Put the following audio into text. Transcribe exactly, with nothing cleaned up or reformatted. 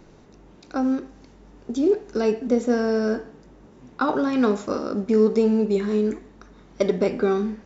um do you like there's a outline of a building behind at the background